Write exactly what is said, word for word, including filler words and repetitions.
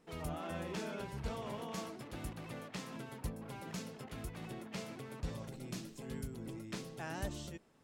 Firestorm. Walking through the ashes.